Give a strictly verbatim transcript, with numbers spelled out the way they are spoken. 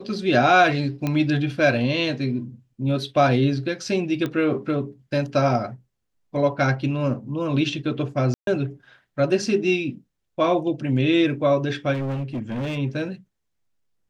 outras viagens, comidas diferentes em outros países. O que é que você indica para eu, pra eu tentar colocar aqui numa, numa lista que eu estou fazendo para decidir qual eu vou primeiro, qual eu deixo para ir o ano que vem, entende?